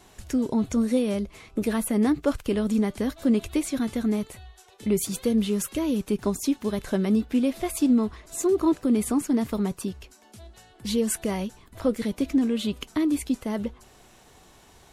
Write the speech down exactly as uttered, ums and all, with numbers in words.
tout en temps réel grâce à n'importe quel ordinateur connecté sur Internet. Le système Geosky a été conçu pour être manipulé facilement sans grande connaissance en informatique. Geosky, progrès technologique indiscutable.